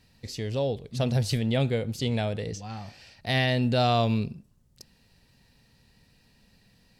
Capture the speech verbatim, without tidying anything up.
six years old, sometimes even younger. I'm seeing nowadays. Wow. And um,